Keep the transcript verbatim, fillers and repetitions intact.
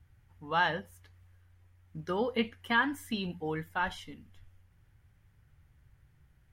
Whilst, though it can seem old-fashioned